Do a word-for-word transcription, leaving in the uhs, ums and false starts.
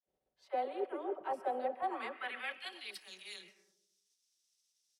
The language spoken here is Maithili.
शैलीक रूप आ संगठन में परिवर्तन देखल गेल।